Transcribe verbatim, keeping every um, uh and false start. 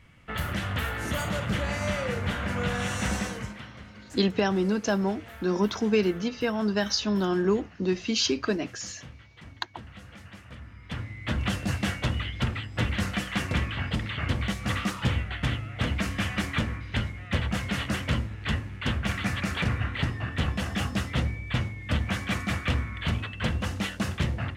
Il permet notamment de retrouver les différentes versions d'un lot de fichiers connexes.